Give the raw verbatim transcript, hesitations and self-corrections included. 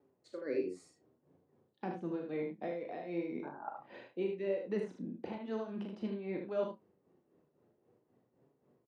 stories. Absolutely. I, I uh, it, the, this pendulum continue will